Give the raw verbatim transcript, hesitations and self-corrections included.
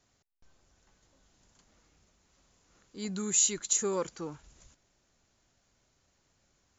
идущий к черту